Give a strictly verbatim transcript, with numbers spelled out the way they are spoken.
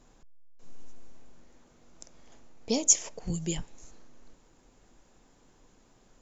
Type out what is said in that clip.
пять в кубе